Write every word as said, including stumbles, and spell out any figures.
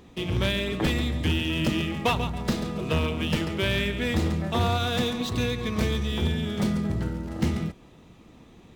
Maybe bebop, I love you baby, I'm sticking with you.